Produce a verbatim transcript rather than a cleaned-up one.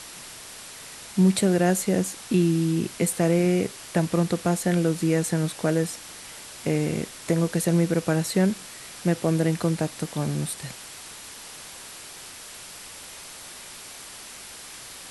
Muchas gracias y estaré tan pronto pasen los días en los cuales eh, tengo que hacer mi preparación, me pondré en contacto con usted.